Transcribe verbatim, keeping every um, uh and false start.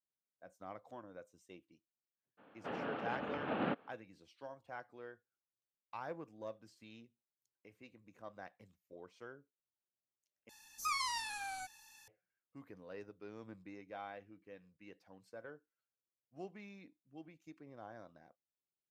That's not a corner. That's a safety. He's a sure tackler. I think he's a strong tackler. I would love to see if he can become that enforcer who can lay the boom and be a guy who can be a tone setter. We'll be we'll be keeping an eye on that.